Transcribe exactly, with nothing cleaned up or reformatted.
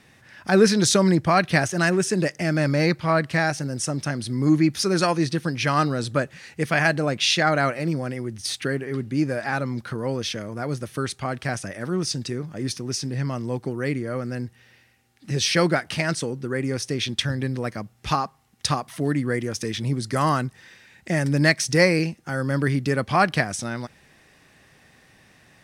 I listen to so many podcasts, and I listen to M M A podcasts and then sometimes movie. So there's all these different genres. But if I had to like shout out anyone, it would straight, it would be the Adam Carolla Show. That was the first podcast I ever listened to. I used to listen to him on local radio, and then his show got canceled. The radio station turned into like a pop top forty radio station. He was gone. And the next day I remember he did a podcast, and I'm like,